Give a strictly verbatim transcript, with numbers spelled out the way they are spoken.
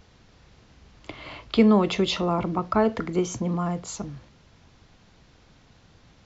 кино чучело орбакайте где снимается